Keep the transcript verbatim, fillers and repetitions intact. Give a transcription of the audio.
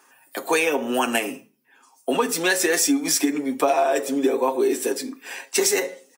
E koye mo nan. O mo timi ase ase whiskey ni bi pa timi de akwa ko estatu. Che se